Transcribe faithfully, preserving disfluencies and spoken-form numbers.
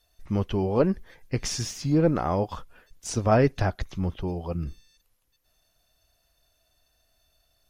Mit Motoren existieren auch Zweitaktmotoren.